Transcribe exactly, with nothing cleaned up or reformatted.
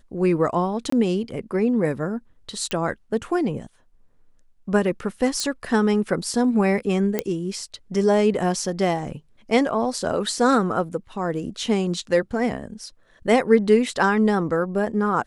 We were all to meet at Green River to start the twentieth. But a professor coming from somewhere in the east delayed us a day, and also some of the party changed their plans. That reduced our number, but not